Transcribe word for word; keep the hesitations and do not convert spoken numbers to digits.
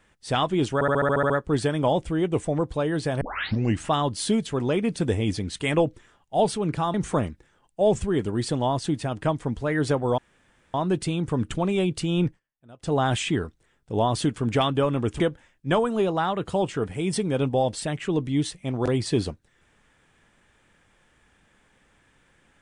Salvi is re- re- representing all three of the former players and we filed suits related to the hazing scandal. Also in common frame, all three of the recent lawsuits have come from players that were on the team from twenty eighteen and up to last year. The lawsuit from John Doe number three knowingly allowed a culture of hazing that involved sexual abuse and racism.